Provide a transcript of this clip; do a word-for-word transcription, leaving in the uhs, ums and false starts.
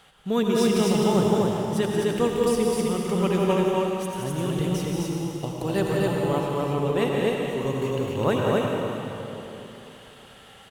মই নিশ্চিত নহয় যে উত্তৰ পশ্চিম সীমান্ত প্ৰদেশৰ স্থানীয় টেক্সিবোৰ অকলে অকলে ভ্ৰমণ কৰাৰ বাবে সুৰক্ষিত হয়।